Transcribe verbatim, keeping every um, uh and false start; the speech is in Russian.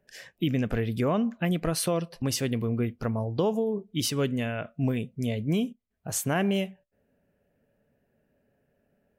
Именно про регион, а не про сорт. Мы сегодня будем говорить про Молдову, и сегодня мы не одни, а с нами...